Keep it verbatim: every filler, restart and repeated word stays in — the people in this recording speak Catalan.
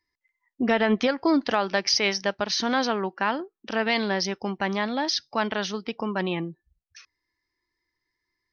Garantir el control d'accés de persones al local, rebent-les i acompanyant-les quan resulti convenient.